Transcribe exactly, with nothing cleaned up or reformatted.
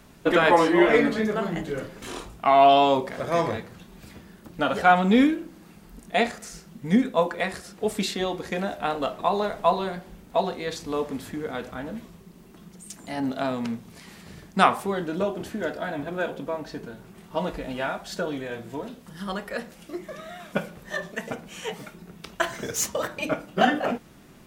Ik heb gewoon een uur eenentwintig minuten. Oh, oké. Daar gaan we. Kijk. Nou, dan ja. gaan we nu echt, nu ook echt officieel beginnen aan de aller, aller, allereerste lopend vuur uit Arnhem. En um, nou, voor de lopend vuur uit Arnhem hebben wij op de bank zitten Hanneke en Jaap. Stel jullie even voor. Hanneke. Nee. Sorry.